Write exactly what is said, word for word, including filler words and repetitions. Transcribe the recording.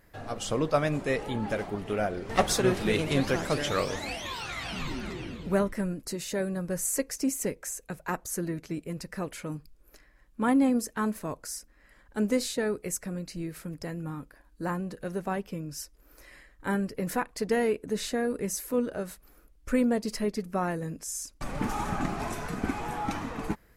Absolutamente intercultural. Absolutely intercultural. Welcome to show number sixty-six of Absolutely Intercultural. My name's Anne Fox, and this show is coming to you from Denmark, land of the Vikings. And in fact today the show is full of premeditated violence.